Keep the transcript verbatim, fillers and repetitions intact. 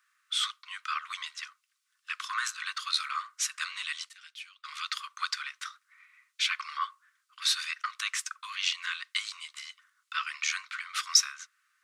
soutenu par Louis Média. La promesse de Lettres Zola, c'est d'amener la littérature dans votre boîte aux lettres. Chaque mois, recevez un texte original et inédit par une jeune plume française.